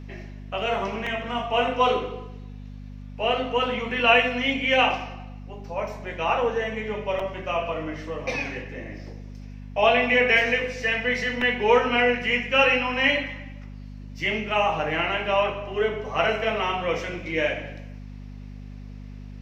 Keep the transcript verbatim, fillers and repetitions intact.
अगर हमने अपना पल पल पल पल यूटिलाइज नहीं किया, वो थॉट्स बेकार हो जाएंगे जो परमपिता परमेश्वर हमें देते हैं। ऑल इंडिया डेडलिफ्ट चैंपियनशिप में गोल्ड मेडल जीतकर इन्होंने जिम का, हरियाणा का और पूरे भारत का नाम रोशन किया है।